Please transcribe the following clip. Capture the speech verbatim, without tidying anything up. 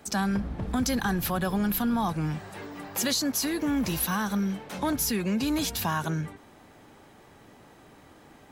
und den Anforderungen von morgen. Zwischen Zügen, die fahren, und Zügen, die nicht fahren.